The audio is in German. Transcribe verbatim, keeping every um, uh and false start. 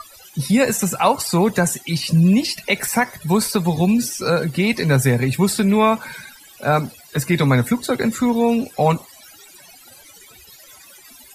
Hier ist es auch so, dass ich nicht exakt wusste, worum es äh, geht in der Serie. Ich wusste nur, ähm, es geht um eine Flugzeugentführung und